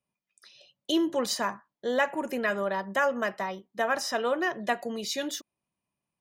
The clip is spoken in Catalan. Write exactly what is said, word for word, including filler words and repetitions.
Impulsà la Coordinadora del Metall de Barcelona de Comissions Obreres.